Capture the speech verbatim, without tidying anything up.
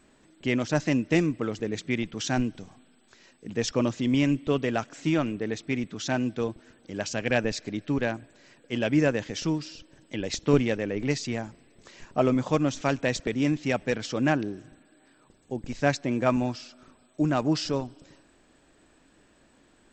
que nos hacen templos del Espíritu Santo, el desconocimiento de la acción del Espíritu Santo en la Sagrada Escritura, en la vida de Jesús, en la historia de la Iglesia. A lo mejor nos falta experiencia personal o quizás tengamos un abuso